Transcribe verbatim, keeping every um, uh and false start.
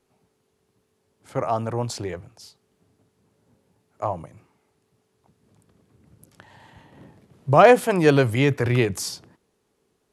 verander ons lewens. Amen. Baie van julle weet reeds